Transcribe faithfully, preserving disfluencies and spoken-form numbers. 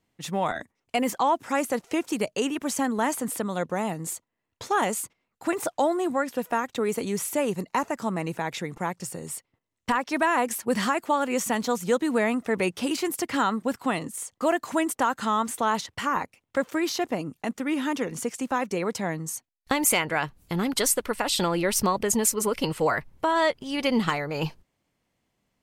more. And is all priced at fifty to eighty percent less than similar brands. Plus, Quince only works with factories that use safe and ethical manufacturing practices. Pack your bags with high-quality essentials you'll be wearing for vacations to come with Quince. Go to quince.com slash pack for free shipping and three sixty-five day returns. I'm Sandra, and I'm just the professional your small business was looking for. But you didn't hire me.